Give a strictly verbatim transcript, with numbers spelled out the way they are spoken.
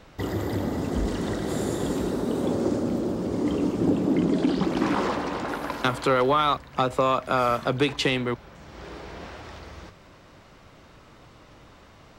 After a while, I thought uh, a big chamber.